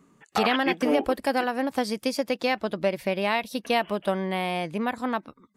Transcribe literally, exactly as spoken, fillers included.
Κυρία Μανατίδη, που... από ό,τι καταλαβαίνω θα ζητήσετε και από τον Περιφερειάρχη και από τον ε, Δήμαρχο να,